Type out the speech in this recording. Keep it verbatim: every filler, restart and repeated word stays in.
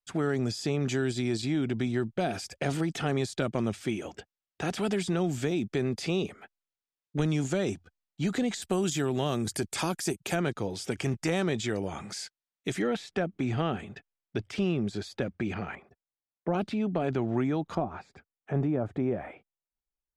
It's wearing the same jersey as you to be your best every time you step on the field. That's why there's no vape in team. When you vape, you can expose your lungs to toxic chemicals that can damage your lungs. If you're a step behind, the team's a step behind. Brought to you by The Real Cost and the F D A.